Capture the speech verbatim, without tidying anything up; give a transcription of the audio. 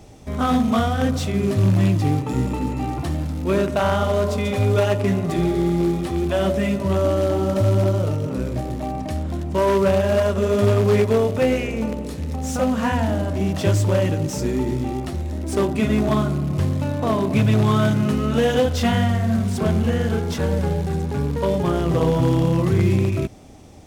How much you mean to me. Without you I can do nothing right. Forever we will be so happy, just wait and see. So give me one, oh give me one little chance, one little chance, oh my Lord.